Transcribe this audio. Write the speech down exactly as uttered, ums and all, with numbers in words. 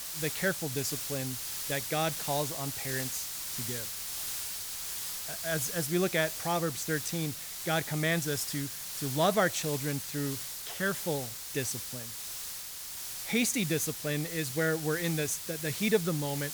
the careful discipline that God calls on parents to give. As, as we look at Proverbs thirteen, God commands us to, to love our children through careful discipline. Hasty discipline is where we're in this, the, the heat of the moment